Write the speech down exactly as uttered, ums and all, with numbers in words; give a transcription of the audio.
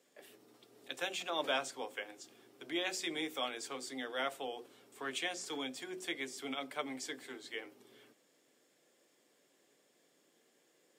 Attention all basketball fans. The B I C Mathon is hosting a raffle for a chance to win two tickets to an upcoming Sixers game.